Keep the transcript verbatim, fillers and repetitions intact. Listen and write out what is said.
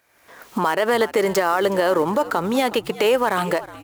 மர வேலை தெரிஞ்ச ஆளுங்க ரொம்ப கம்மியாக்கிக்கிட்டே வராங்க.